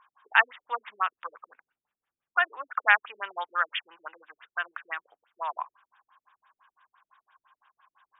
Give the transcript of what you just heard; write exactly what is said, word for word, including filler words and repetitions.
Ice was not broken, but it was cracking in all directions under this unexampled flaw.